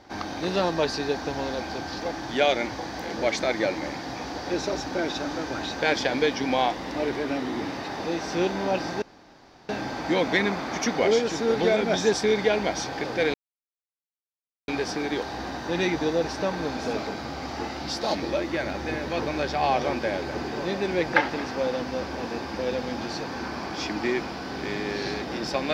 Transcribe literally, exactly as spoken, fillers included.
Ne zaman başlayacak tam olarak satışlar? Yarın başlar gelmeye. Esas Perşembe başlar. Perşembe, Cuma. Arife'den bugün. E, sığır mı var sizde? Yok, benim küçük var. Böyle sığır gelmez. Bize sığır gelmez. Kırklareli'nde sığır yok. Nereye gidiyorlar? İstanbul'a mı zaten? İstanbul'a genelde vatandaş ağırdan değerlendiriyor. Nedir beklentiniz bayramda, hani bayram öncesi? Şimdi e, insanlar